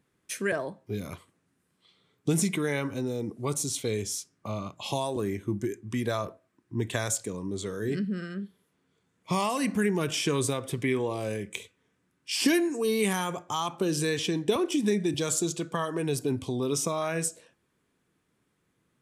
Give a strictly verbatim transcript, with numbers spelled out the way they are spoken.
Trill. Yeah. Lindsey Graham, and then what's his face? Uh, Hawley, who be- beat out McCaskill in Missouri. Mm-hmm. Hawley pretty much shows up to be like, shouldn't we have opposition? Don't you think the Justice Department has been politicized?